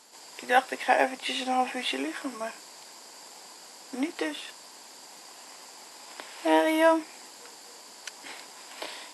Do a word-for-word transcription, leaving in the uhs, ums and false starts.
Ik dacht, ik ga eventjes een half uurtje liggen, maar niet dus. Ja, Rio.